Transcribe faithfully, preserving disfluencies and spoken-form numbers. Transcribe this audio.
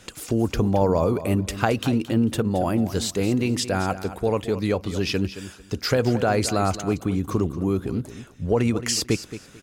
for tomorrow and taking into mind the standing start, the quality of the opposition, the travel days last week where you couldn't work them, what do you expect